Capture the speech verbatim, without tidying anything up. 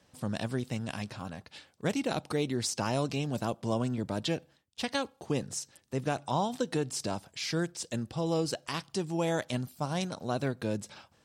From everything iconic. Ready to upgrade your style game without blowing your budget? Check out Quince. They've got all the good stuff, shirts and polos, activewear, and fine leather goods,